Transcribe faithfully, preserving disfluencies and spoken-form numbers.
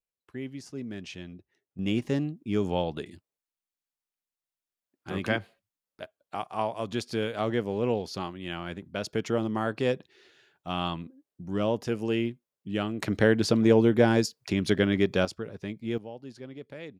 previously mentioned Nathan Eovaldi. I okay. Think he, I'll, I'll just, uh, I'll give a little something, you know, I think best pitcher on the market, um, relatively young compared to some of the older guys. Teams are going to get desperate. I think Eovaldi's going to get paid.